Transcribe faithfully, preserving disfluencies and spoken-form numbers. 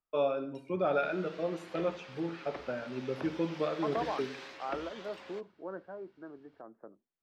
آه، المفروض على الأقل خالص تلات شهور حتى، يعني يبقى في خطبة قبل اه ما طبعا، تكتب. على الاقل ثلاث شهور، وانا شايف انها ما تزيدش عن سنه.